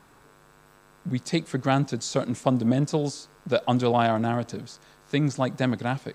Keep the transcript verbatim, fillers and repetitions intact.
we take for granted certain fundamentals that underlie our narratives, things like demographics.